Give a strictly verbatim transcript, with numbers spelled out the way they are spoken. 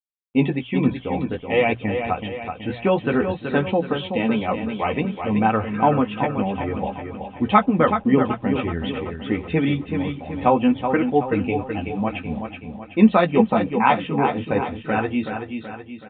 into the human skills that A I can't touch, the skills that are essential for standing out and thriving, no matter how much technology evolves. We're talking about real differentiators here: creativity, intelligence, critical thinking, and much more. Inside, you'll find actionable insights and strategies